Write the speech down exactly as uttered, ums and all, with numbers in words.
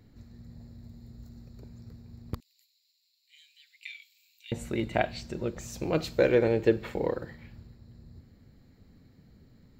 Nicely attached. It looks much better than it did before.